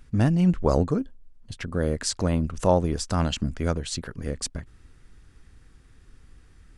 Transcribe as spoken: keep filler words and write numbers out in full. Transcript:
Man named Wellgood? Mister Grey exclaimed with all the astonishment the other secretly expected.